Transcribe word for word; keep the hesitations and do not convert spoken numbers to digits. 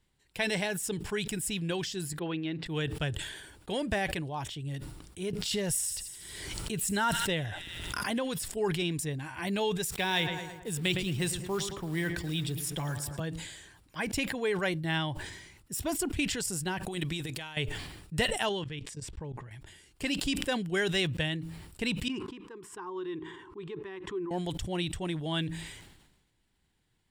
kind of had some preconceived notions going into it, but going back and watching it, it just, it's not there. I know it's four games in. I know this guy is making his first career collegiate starts, but my takeaway right now, Spencer Petras is not going to be the guy that elevates this program. Can he keep them where they've been? Can he be, keep them solid and we get back to a normal twenty twenty-one?